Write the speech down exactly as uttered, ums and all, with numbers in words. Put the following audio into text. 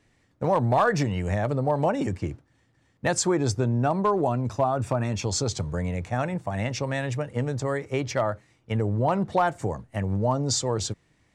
The more margin you have and the more money you keep. NetSuite is the number one cloud financial system, bringing accounting, financial management, inventory, H R into one platform and one source of